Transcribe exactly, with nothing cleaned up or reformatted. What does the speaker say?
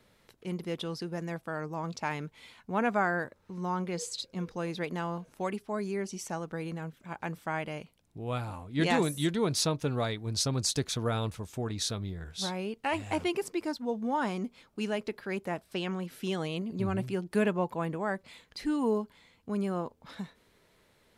individuals who've been there for a long time. One of our longest employees right now, forty-four years, he's celebrating on on Friday. Wow, you're yes. doing you're doing something right when someone sticks around for forty some years, right? I, yeah. I think it's because, well, one, we like to create that family feeling. You mm-hmm. want to feel good about going to work. Two, when you